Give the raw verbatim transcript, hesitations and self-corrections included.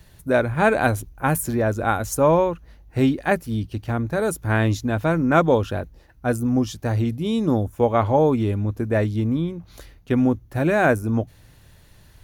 در هر از عصری از اعصار هیئتی که کمتر از پنج نفر نباشد از مجتهدین و فقهای متدینین که مطلع از